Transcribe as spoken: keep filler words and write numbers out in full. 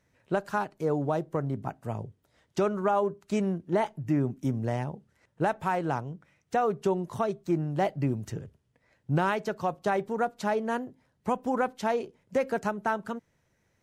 และคาดเอวไว้ปรนนิบัติเราจนเรากินและดื่มอิ่มแล้วและภายหลังเจ้าจงค่อยกินและดื่มเถิดนายจะขอบใจผู้รับใช้นั้นเพราะผู้รับใช้ได้กระทำตามคำ